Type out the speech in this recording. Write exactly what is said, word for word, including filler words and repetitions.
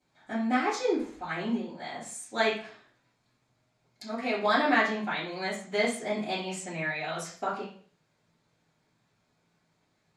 Imagine finding this. Like, okay, one, imagine finding this. This in any scenario is fucking